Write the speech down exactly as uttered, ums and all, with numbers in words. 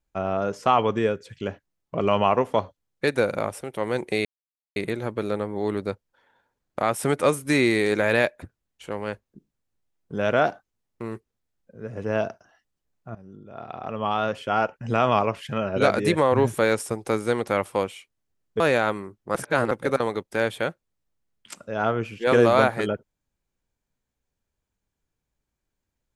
آه صعبة ديت شكلها، ولا معروفة؟ ايه ده؟ عاصمة عمان ايه؟ ايه الهبل اللي انا بقوله ده؟ عاصمة قصدي العراق، مش عمان. العراق. مم. العراق. لا، أنا مش عارف، لا ما أعرفش أنا العراق لا دي دي إيه. معروفة يا اسطى، انت ازاي ما تعرفش؟ اه يا عم ماسكها انا كده، انا ما جبتهاش ها. يا عم مش مشكلة، يلا يبقى أنت واحد. اللي